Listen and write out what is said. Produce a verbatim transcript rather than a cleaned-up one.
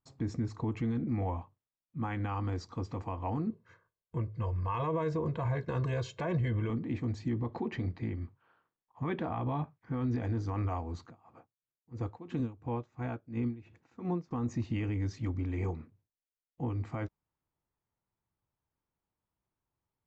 Business Coaching and More. Mein Name ist Christopher Raun und normalerweise unterhalten Andreas Steinhübel und ich uns hier über Coaching-Themen. Heute aber hören Sie eine Sonderausgabe. Unser Coaching-Report feiert nämlich fünfundzwanzigjähriges Jubiläum. Und falls